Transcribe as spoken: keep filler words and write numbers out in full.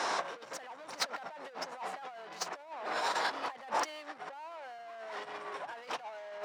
ça leur montre qu'ils sont capables de pouvoir faire euh, du sport, adapté ou pas, euh, avec leur,